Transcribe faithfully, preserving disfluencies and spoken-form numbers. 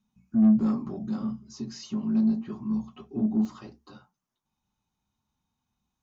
Lubin Bourgain, section La Nature morte aux Gaufrettes.